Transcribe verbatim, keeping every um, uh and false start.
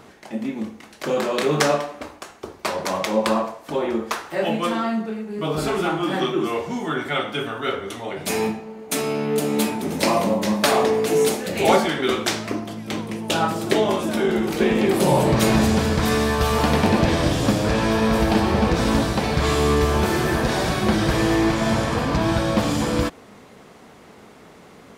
and people do do do do, blah blah blah for you every oh, but, time, baby. But some of them, the, the, the Hoover is kind of different riff. It's more like. Blah blah blah. Oh, I see what you're doing. That's one, two, three, four.